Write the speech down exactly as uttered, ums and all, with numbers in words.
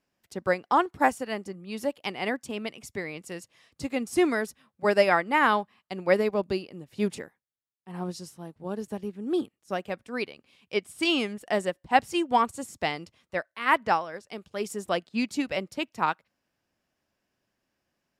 to bring unprecedented music and entertainment experiences to consumers where they are now and where they will be in the future. And I was just like, what does that even mean? So I kept reading. It seems as if Pepsi wants to spend their ad dollars in places like YouTube and TikTok